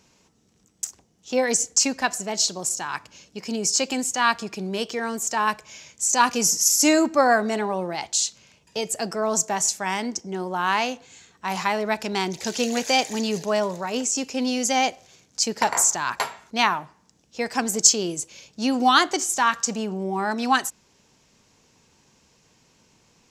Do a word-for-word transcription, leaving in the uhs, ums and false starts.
Here is two cups of vegetable stock. You can use chicken stock, you can make your own stock. Stock is super mineral rich. It's a girl's best friend, no lie. I highly recommend cooking with it. When you boil rice, you can use it. Two cups stock. Now, here comes the cheese. You want the stock to be warm. You want